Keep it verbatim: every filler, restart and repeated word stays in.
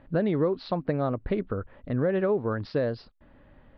Then he wrote something on a paper and read it over and says,